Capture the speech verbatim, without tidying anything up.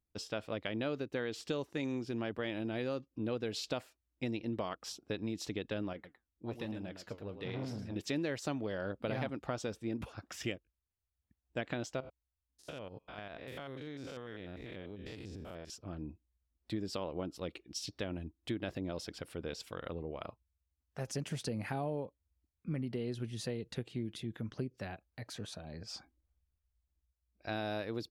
the stuff. Like, I know that there is still things in my brain, and I know there's stuff in the inbox that needs to get done like within the next couple of days. And it's in there somewhere, but yeah. I haven't processed the inbox yet. That kind of stuff. So uh, if I was advice on do this all at once, like sit down and do nothing else except for this for a little while. That's interesting. How many days would you say it took you to complete that exercise? Uh, it was